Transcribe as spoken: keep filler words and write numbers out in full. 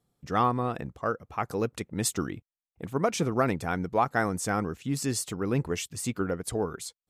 drama and part apocalyptic mystery. And for much of the running time, the Block Island Sound refuses to relinquish the secret of its horrors.